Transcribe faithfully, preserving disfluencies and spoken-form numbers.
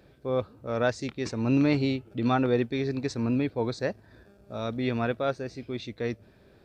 राशि के संबंध में ही, डिमांड वेरिफिकेशन के संबंध में ही फोकस है। अभी हमारे पास ऐसी कोई शिकायत